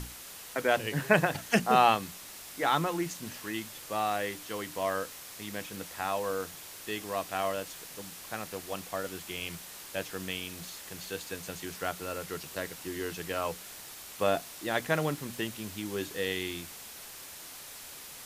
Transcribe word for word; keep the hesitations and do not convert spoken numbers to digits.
My bad. um, yeah, I'm at least intrigued by Joey Bart. You mentioned the power, big raw power. That's the, kind of the one part of his game that's remained consistent since he was drafted out of Georgia Tech a few years ago. But yeah, I kind of went from thinking he was a